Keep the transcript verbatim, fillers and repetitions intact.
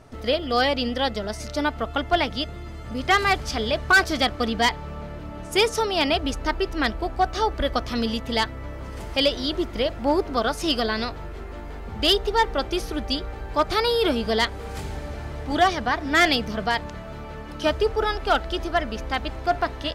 lower Indra जलसेचन प्रकल्प लगी भिटामाइट छाड़ले पांच हजार परिवार से समय ने विस्थापित मान को कथा उपरे कथा मिलीथिला हेले ई भितरे बहुत बरस ही गलान देइथिबार प्रतिश्रुति कथा नहीं रही गला पूरा हेबार ना नहीं धरबार क्षतिपूरण के अटकी थिबार विस्थापित कर पाके